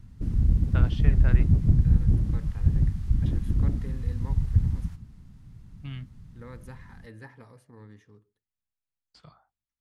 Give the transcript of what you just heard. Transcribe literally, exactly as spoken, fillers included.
تغشيتها دي. انا فكرت على فكره عشان فكرت الموقف اللي حصل، امم اللي هو اتزحلق اتزحلق اصلا وهو بيشوط. صح.